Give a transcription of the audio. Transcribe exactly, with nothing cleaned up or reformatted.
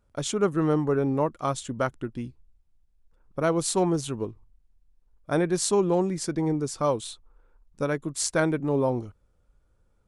I should have remembered and not asked you back to tea. But I was so miserable. And it is so lonely sitting in this house that I could stand it no longer.